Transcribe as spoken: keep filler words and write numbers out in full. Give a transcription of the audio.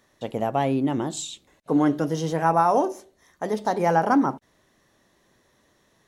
Se quedaba ahí nada más. Como entonces se llegaba a hoz, allá estaría la rama.